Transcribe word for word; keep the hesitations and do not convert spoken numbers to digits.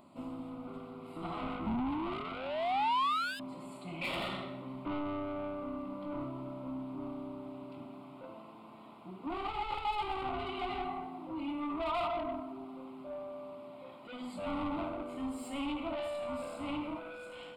There's no one to save us, to save us.